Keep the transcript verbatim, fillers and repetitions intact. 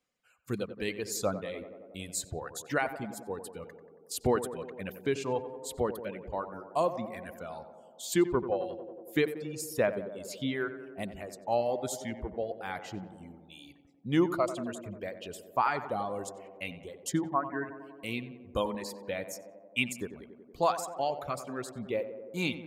for the biggest Sunday in sports. DraftKings Sportsbook, Sportsbook, an official sports betting partner of the N F L. Super Bowl fifty-seven is here and has all the Super Bowl action you need. New customers can bet just five dollars and get two hundred dollars in bonus bets instantly. Plus, all customers can get in